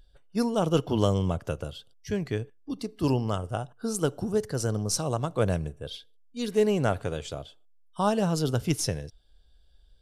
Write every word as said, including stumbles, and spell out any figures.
Yıllardır kullanılmaktadır. Çünkü bu tip durumlarda hızla kuvvet kazanımı sağlamak önemlidir. Bir deneyin arkadaşlar. Hali hazırda fitseniz